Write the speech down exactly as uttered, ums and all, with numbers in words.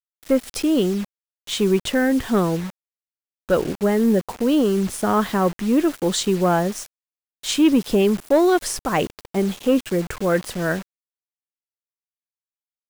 fifteen, she returned home. But when the queen saw how beautiful she was, she became full of spite and hatred towards her.